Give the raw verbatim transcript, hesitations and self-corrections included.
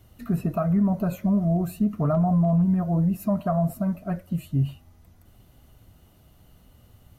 Est-ce que cette argumentation vaut aussi pour l'amendement numéro huit cent quarante-cinq rectifié ?